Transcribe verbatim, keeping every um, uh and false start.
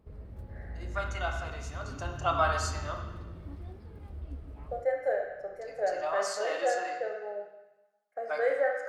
E vai tirar férias de onde? Tanto trabalho assim, não? Tô tentando, tô tentando. Faz dois anos que eu não... Faz dois anos